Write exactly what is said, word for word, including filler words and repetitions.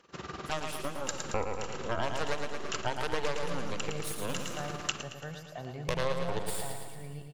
Site the first aluminum factory